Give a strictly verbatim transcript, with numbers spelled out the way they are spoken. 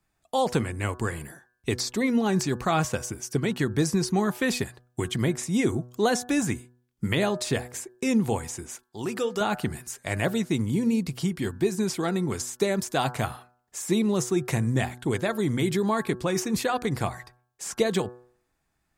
Ultimate no-brainer. It streamlines your processes to make your business more efficient, which makes you less busy. Mail checks, invoices, legal documents, and everything you need to keep your business running with Stamps dot com. Seamlessly connect with every major marketplace and shopping cart. Schedule